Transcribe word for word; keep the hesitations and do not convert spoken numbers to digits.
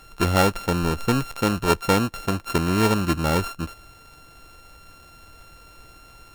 Gehalt von nur fünfzehn Prozent funktionieren die meisten